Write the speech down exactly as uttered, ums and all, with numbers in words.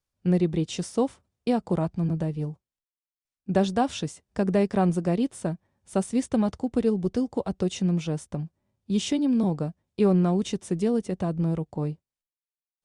на ребре часов и аккуратно надавил. Дождавшись, когда экран загорится, со свистом откупорил бутылку отточенным жестом. Еще немного, и он научится делать это одной рукой.